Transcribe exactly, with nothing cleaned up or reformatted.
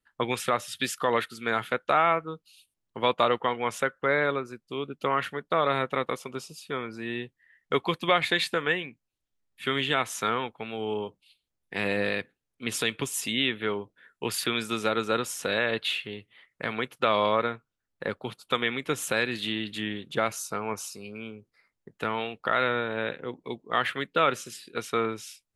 alguns traços psicológicos meio afetados, voltaram com algumas sequelas e tudo, então eu acho muito da hora a retratação desses filmes. E eu curto bastante também filmes de ação, como é, Missão Impossível, os filmes do zero zero sete, é muito da hora. É, eu curto também muitas séries de, de, de ação, assim. Então, cara, é, eu, eu acho muito da hora esses, essas.